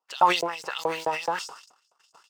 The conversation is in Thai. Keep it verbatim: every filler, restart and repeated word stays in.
จะเอายังไงจะเอายังไงนะ